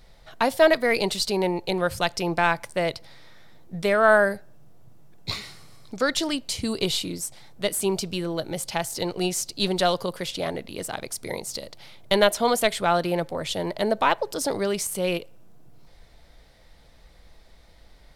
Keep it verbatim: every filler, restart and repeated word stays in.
I found it very interesting in, in reflecting back that there are virtually two issues that seem to be the litmus test in at least evangelical Christianity as I've experienced it. And that's homosexuality and abortion. And the Bible doesn't really say